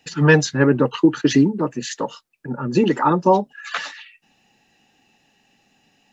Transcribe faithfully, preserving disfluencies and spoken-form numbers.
meeste mensen hebben dat goed gezien. Dat is toch een aanzienlijk aantal.